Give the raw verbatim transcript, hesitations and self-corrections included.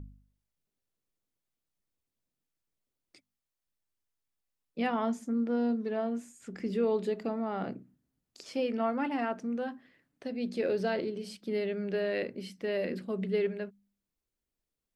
Ya aslında biraz sıkıcı olacak ama şey normal hayatımda tabii ki özel ilişkilerimde işte hobilerimde